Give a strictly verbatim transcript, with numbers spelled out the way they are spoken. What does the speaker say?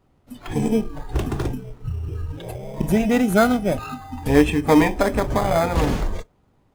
Renderizando, velho. Eu tive que aumentar aqui a parada, mano.